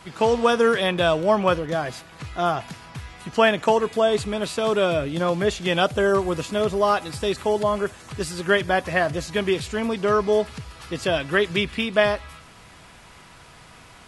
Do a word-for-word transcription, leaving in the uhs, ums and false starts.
Cold weather and uh, warm weather guys. Uh, if you play in a colder place, Minnesota, you know, Michigan, up there where the snows a lot and it stays cold longer, this is a great bat to have. This is going to be extremely durable. It's a great B P bat.